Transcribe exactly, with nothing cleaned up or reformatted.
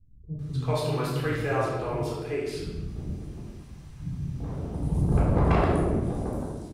It's cost almost three thousand dollars a piece.